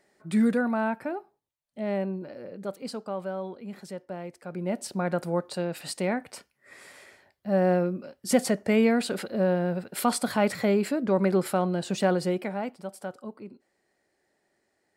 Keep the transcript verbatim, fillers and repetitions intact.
duurder maken. En uh, dat is ook al wel ingezet bij het kabinet, maar dat wordt uh, versterkt. Uh, Z Z P'ers uh, vastigheid geven door middel van uh, sociale zekerheid. Dat staat ook in